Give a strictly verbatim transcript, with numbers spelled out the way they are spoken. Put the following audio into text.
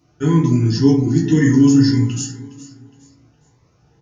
Entrando um jogo vitorioso juntos